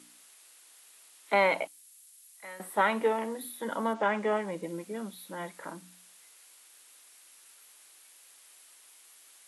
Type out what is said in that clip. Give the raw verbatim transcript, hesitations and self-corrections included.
Ee, e, sen görmüşsün ama ben görmedim biliyor musun Erkan?